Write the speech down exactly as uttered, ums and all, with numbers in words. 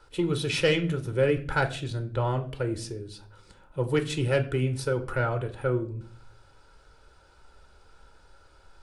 She was ashamed of the very patches and dark places of which she had been so proud at home.